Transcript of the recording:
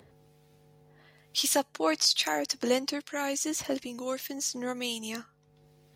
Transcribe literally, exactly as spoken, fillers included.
He supports charitable enterprises helping orphans in Romania.